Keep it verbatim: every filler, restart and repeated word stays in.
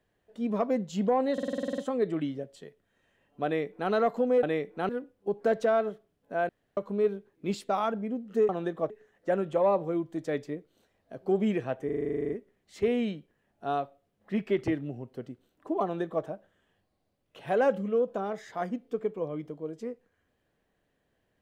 কিভাবে জীবনের সঙ্গে জড়িয়ে যাচ্ছে, মানে নানা রকমের মানে নানা অত্যাচার রকমের নিষ্পার বিরুদ্ধে আনন্দের কথা যেন জবাব হয়ে উঠতে চাইছে কবির হাতে সেই ক্রিকেটের মুহূর্তটি। খুব আনন্দের কথা। খেলাধুলো তার সাহিত্যকে প্রভাবিত করেছে,